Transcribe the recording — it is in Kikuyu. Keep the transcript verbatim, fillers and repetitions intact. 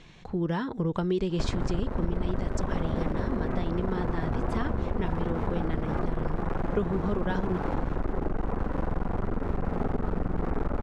Kura ũrũgamĩire gĩcunjĩ gĩa ikũmi na ithatũ harĩ igana mathaa-inĩ ma thaa thita na mĩrongo ĩna na ithano. Rũhuho rũrahurutana